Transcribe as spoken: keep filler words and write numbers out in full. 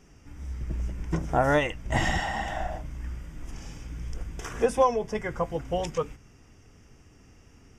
All right. This one will take a couple of pulls, but